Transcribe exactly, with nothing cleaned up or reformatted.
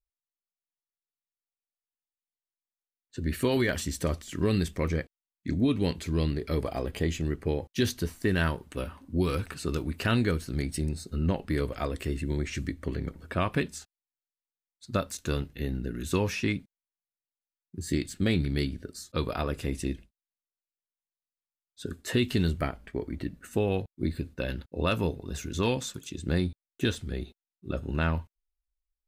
So before we actually started to run this project, you would want to run the over allocation report just to thin out the work so that we can go to the meetings and not be over allocated when we should be pulling up the carpets. So that's done in the resource sheet. You can see it's mainly me that's over allocated. So taking us back to what we did before, we could then level this resource, which is me, just me, level now.